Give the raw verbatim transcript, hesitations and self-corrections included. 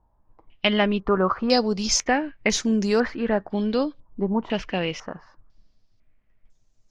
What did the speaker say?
En la mitología budista es un dios iracundo de muchas cabezas.